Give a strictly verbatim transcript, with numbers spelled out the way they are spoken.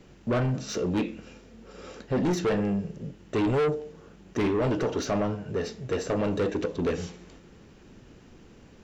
once a week. At least when they know they want to talk to someone, there's there's someone there to talk to them.